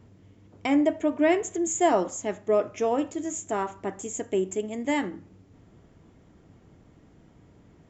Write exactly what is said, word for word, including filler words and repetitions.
and the programmes themselves have brought joy to the staff participating in them